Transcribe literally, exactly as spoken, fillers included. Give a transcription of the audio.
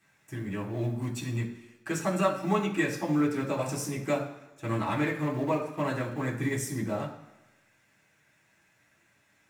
드립니다. 오구칠이 님, 그 산자 부모님께 선물로 드렸다고 하셨으니까 저는 아메리카노 모바일 쿠폰 한 장 보내드리겠습니다.